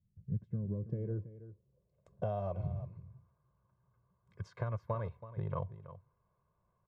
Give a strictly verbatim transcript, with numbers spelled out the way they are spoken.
external rotator. Um, it's kind of funny, you know.